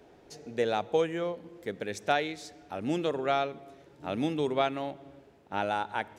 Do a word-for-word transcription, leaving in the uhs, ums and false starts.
del apoyo que prestáis al mundo rural, al mundo urbano, a la actividad